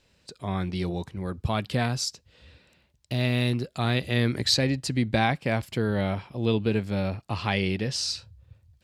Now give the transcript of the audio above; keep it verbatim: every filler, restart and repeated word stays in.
on the Awoken Word podcast. And I am excited to be back after uh, a little bit of a, a hiatus.